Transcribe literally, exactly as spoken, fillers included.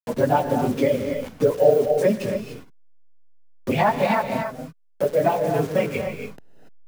they're not going to be gay. They're old thinking. We have to have them, but they're not going to be thinking.